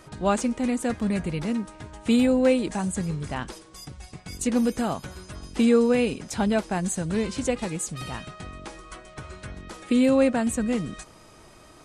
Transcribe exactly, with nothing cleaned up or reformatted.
워싱턴에서 보내드리는 브이오에이 방송입니다. 지금부터 브이오에이 저녁 방송을 시작하겠습니다. 브이오에이 방송은